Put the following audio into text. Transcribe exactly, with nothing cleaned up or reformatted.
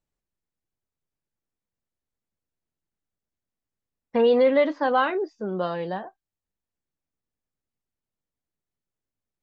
Peynirleri sever misin böyle?